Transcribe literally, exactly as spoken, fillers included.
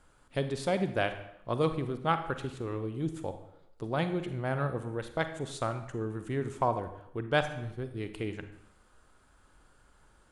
had decided that, although he was not particularly youthful, the language and manner of a respectful son to a revered father would best befit the occasion.